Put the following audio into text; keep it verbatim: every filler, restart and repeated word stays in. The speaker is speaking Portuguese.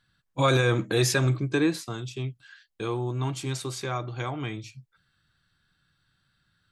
Olha, esse é muito interessante, hein? Eu não tinha associado realmente.